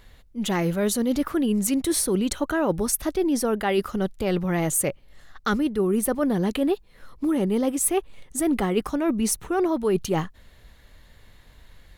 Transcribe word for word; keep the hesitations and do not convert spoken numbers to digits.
ড্ৰাইভাৰজনে দেখোন ইঞ্জিনটো চলি থকাৰ অৱস্থাতে নিজৰ গাড়ীখনত তেল ভৰাই আছে। আমি দৌৰি যাব নালাগেনে? মোৰ এনে লাগিছে যেন গাড়ীখনৰ বিস্ফোৰণ হ'ব এতিয়া।